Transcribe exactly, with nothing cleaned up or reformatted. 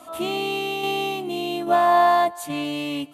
君には近い